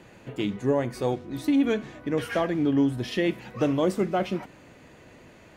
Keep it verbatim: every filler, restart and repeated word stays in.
a drawing. So you see even, you know, starting to lose the shape, the noise reduction.